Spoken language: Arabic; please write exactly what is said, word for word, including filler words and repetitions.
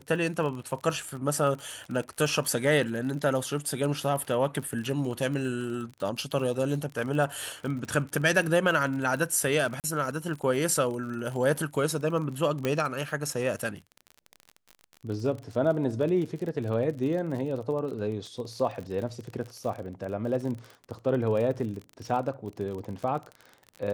بالتالي انت ما بتفكرش في مثلا انك تشرب سجاير، لان انت لو شربت سجاير مش هتعرف تواكب في الجيم وتعمل الانشطه الرياضيه اللي انت بتعملها. بتخ- بتبعدك دايما عن العادات السيئه. بحس ان العادات الكويسه والهوايات الكويسه دايما بتزوقك بعيد عن اي حاجه سيئه تانية. بالظبط. فانا بالنسبه لي فكره الهوايات دي ان هي تعتبر زي الص- الصاحب، زي نفس فكره الصاحب. انت لما لازم تختار الهوايات اللي تساعدك وت- وتنفعك.